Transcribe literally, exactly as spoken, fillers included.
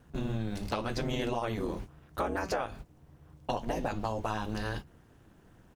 อืมแต่มันจะมีรอยอยู่ก็น่าจะออกได้แบบเบาบางนะฮะ